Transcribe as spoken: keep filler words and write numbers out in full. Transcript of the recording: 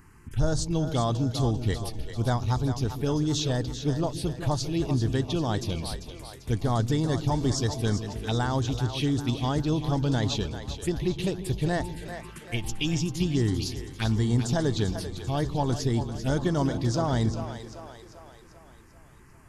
Personal garden toolkit, without having to fill your shed with lots of costly individual items. The Gardena Combi system allows you to choose the ideal combination. Simply click to connect. It's easy to use, and the intelligent, high-quality, ergonomic design